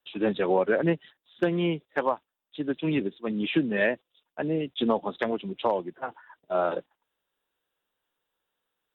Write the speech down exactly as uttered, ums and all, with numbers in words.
주된 제거를 아니 생이 해봐 지도 중립 있으면 이슈네 아니 진호 관상고 좀 저기다 어